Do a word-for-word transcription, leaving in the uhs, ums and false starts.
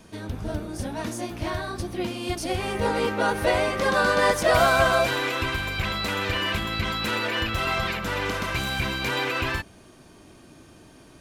Close our eyes and count to three and take a leap of faith. Come on, let's go.